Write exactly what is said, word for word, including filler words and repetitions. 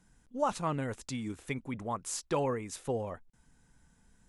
What on earth do you think we'd want stories for?